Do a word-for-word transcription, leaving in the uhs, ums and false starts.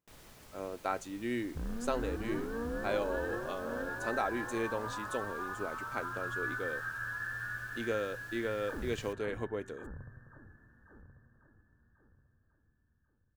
呃打击率、上垒率，还有呃长打率这些东西综合因素来去判断说一个一个一个一个球队会不会得。